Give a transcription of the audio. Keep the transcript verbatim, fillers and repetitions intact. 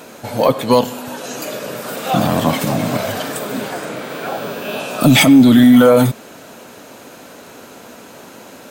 الله أكبر. بسم الله الرحمن الرحيم. الحمد لله